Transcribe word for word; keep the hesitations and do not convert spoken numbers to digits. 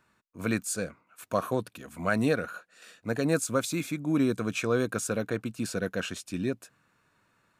В лице, в походке, в манерах, наконец, во всей фигуре этого человека сорока пяти — сорока шести лет